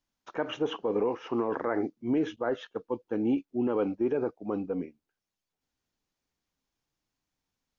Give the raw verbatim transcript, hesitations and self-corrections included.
Els caps d'esquadró són el rang més baix que pot tenir una bandera de comandament.